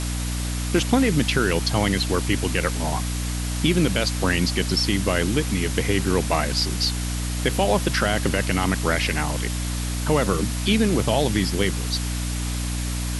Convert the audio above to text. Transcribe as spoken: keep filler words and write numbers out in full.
There's plenty of material telling us where people get it wrong. Even the best brains get deceived by a litany of behavioral biases. They fall off the track of economic rationality. However, even with all of these labels,